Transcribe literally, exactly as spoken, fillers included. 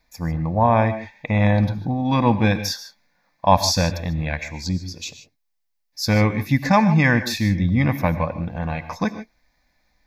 three in the y, and a little bit offset in the actual z position. So if you come here to the Unify button and I click